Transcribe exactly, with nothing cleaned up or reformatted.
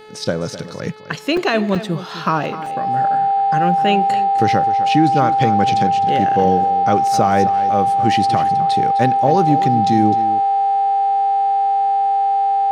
stylistically. I think I want to hide from her. I don't think... For sure. For sure. She was not paying much attention to yeah. people outside of who she's talking to. And all of you can do